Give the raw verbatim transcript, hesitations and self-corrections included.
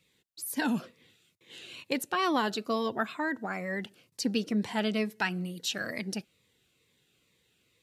So it's biological. We're hardwired to be competitive by nature and to